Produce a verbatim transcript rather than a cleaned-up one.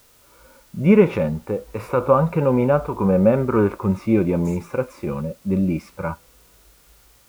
Di recente è stato anche nominato come membro del consiglio di amministrazione dell'Ispra.